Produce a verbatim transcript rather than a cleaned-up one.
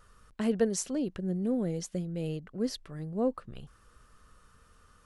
I had been asleep, and the noise they made whispering woke me.